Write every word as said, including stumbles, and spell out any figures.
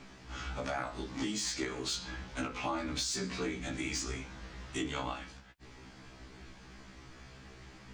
about these skills and applying them simply and easily in your life.